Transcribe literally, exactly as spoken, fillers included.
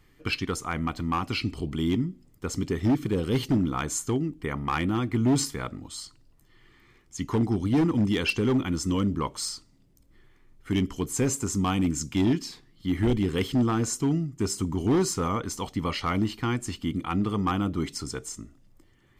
besteht aus einem mathematischen Problem, das mit der Hilfe der Rechenleistung der Miner gelöst werden muss. Sie konkurrieren um die Erstellung eines neuen Blocks. Für den Prozess des Minings gilt, je höher die Rechenleistung, desto größer ist auch die Wahrscheinlichkeit, sich gegen andere Miner durchzusetzen.